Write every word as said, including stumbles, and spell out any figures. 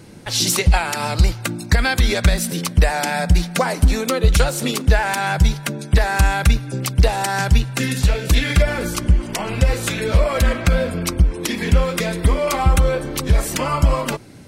She say, ah, me, can I be your bestie, Dabby? Why, you know they trust me, Dabby, Dabby, Dabby. These young girls, unless you hold them, if you don't get go away, your small mama.